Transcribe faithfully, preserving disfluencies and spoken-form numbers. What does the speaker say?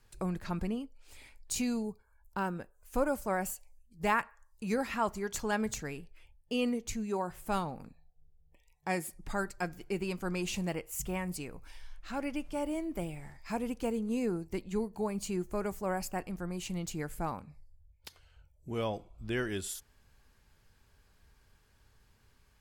owned company to um, photofluoresce that your health, your telemetry into your phone as part of the information that it scans you. How did it get in there? How did it get in you that you're going to photofluoresce that information into your phone? Well, there is